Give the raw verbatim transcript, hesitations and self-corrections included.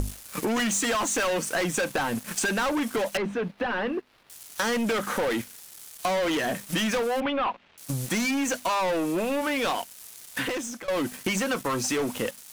we see ourselves a Zidane. So now we've got a Zidane and a Cruyff. Oh yeah, these are warming up. These are warming up. Let's go. He's in a Brazil kit.